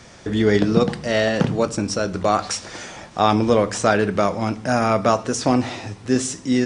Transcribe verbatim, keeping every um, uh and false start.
Give you a look at what's inside the box. I'm a little excited about one uh, about this one. This is